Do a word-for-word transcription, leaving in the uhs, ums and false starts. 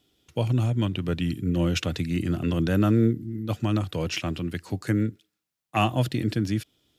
gesprochen haben und über die neue Strategie in anderen Ländern nochmal nach Deutschland. Und wir gucken A auf die Intensiv